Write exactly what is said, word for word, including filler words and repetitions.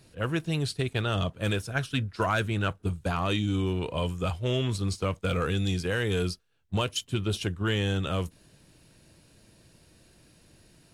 everything is taken up, and it's actually driving up the value of the homes and stuff that are in these areas, much to the chagrin of